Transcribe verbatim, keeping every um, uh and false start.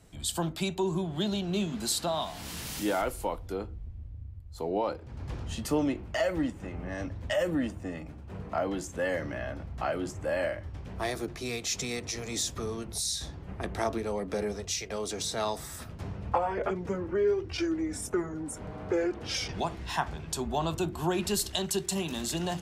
from people who really knew the star. Yeah, I fucked her. So what? She told me everything, man, everything. I was there, man. I was there. I have a P H D at Judy Spoods. I probably know her better than she knows herself. I am the real Judy Spoons, bitch. What happened to one of the greatest entertainers in the